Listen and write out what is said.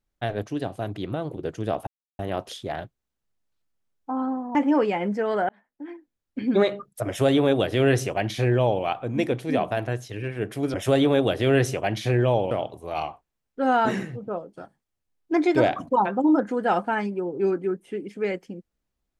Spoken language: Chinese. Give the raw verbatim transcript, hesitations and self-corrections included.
买的猪脚饭比曼谷的猪脚饭要甜。哦，还挺有研究的。因为怎么说？因为我就是喜欢吃肉啊。呃那个猪脚饭它其实是猪怎么说？因为我就是喜欢吃肉肘子啊。对啊，猪肘子。那这个和对，广东的猪脚饭有有有区，是不是也挺？